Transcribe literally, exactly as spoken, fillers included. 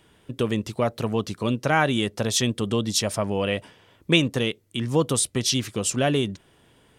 centoventiquattro voti contrari e trecentododici a favore, mentre il voto specifico sulla legge